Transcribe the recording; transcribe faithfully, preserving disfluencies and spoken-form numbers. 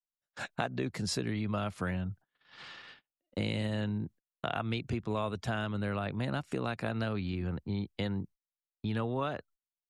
I do consider you my friend. And I meet people all the time, and they're like, man, I feel like I know you. And, and you know what?